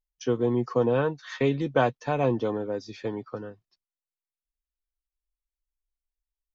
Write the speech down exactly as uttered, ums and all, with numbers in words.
تجربه میکنند خیلی بدتر انجام وظیفه میکنند.